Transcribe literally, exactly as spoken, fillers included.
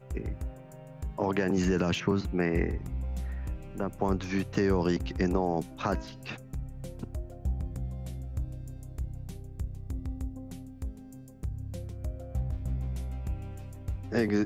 et organiser la chose, mais d'un point de vue théorique et non pratique.